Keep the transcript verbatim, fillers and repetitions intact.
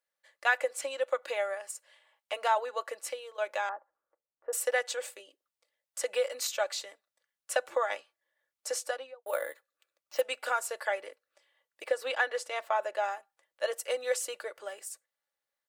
God, continue to prepare us. And God, we will continue, Lord God, to sit at your feet, to get instruction, to pray, to study your word, to be consecrated. Because we understand, Father God, that it's in your secret place